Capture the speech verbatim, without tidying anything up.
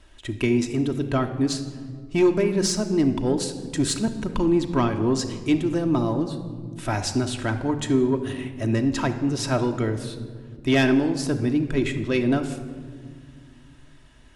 To gaze into the darkness, he obeyed a sudden impulse to slip the ponies' bridles into their mouths, fasten a strap or two, and then tighten the saddle girths, the animals submitting patiently enough.